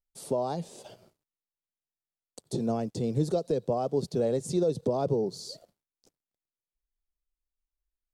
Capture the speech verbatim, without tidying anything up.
five to nineteen. Who's got their Bibles today? Let's see those Bibles.